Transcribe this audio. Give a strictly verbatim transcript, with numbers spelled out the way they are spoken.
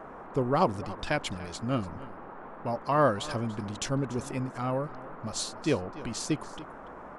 The route of the detachment is known, while ours, having been determined within the hour, must still be secret.